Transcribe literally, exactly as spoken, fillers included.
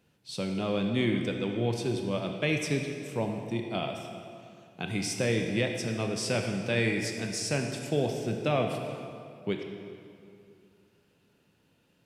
So Noah knew that the waters were abated from the earth. And he stayed yet another seven days and sent forth the dove, which